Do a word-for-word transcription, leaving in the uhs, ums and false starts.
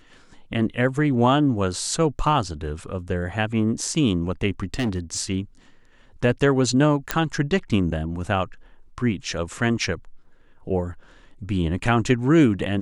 and every one was so positive of their having seen what they pretended to see, that there was no contradicting them without breach of friendship, or being accounted rude and